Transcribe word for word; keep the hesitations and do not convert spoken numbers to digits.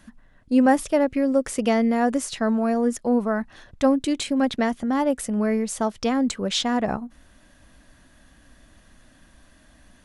You must get up your looks again now this turmoil is over. Don't do too much mathematics and wear yourself down to a shadow.